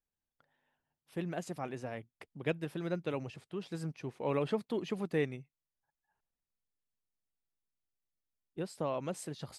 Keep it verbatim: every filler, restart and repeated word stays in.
فيلم اسف على الازعاج. بجد الفيلم ده انت لو ما شفتوش لازم تشوفه، او لو شفته شوفه تاني. يا اسطى مثل